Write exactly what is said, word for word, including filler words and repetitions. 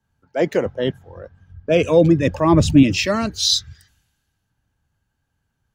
They could have paid for it. They owe me. They promised me insurance.